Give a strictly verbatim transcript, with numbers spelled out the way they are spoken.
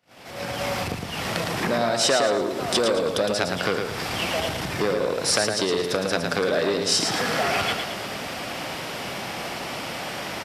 那下午就有专长课，有三节专长课来练习。